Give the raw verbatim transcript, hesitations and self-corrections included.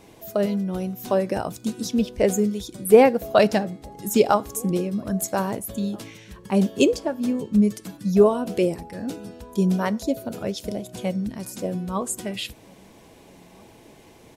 wundervollen neuen Folge, auf die ich mich persönlich sehr gefreut habe, sie aufzunehmen. Und zwar ist die ein Interview mit Jor Berge, den manche von euch vielleicht kennen als der Mausteil